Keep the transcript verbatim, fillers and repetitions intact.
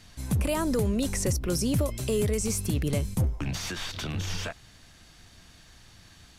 creando un mix esplosivo e irresistibile.